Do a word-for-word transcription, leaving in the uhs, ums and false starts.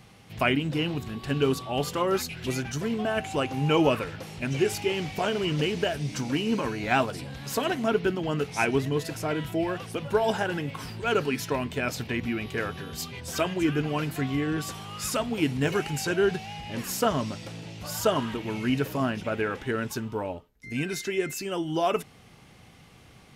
Fighting game with Nintendo's All-Stars was a dream match like no other, and this game finally made that dream a reality. Sonic might have been the one that I was most excited for, but Brawl had an incredibly strong cast of debuting characters. Some we had been wanting for years, some we had never considered, and some, some that were redefined by their appearance in Brawl. The industry had seen a lot of